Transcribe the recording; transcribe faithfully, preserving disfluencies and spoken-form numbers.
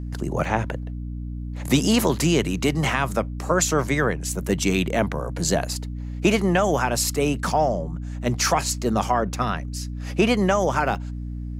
exactly what happened. The evil deity didn't have the perseverance that the Jade Emperor possessed. He didn't know how to stay calm and trust in the hard times. He didn't know how to